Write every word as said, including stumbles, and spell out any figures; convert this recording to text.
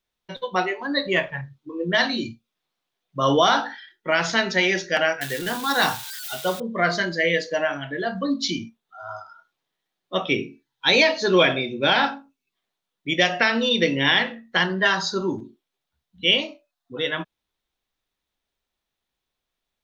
itu bagaimana dia akan mengenali bahwa perasaan saya sekarang adalah marah ataupun perasaan saya sekarang adalah benci. Okey, okay. Ayat seruan ni juga didatangi dengan tanda seru. Okey, boleh nampak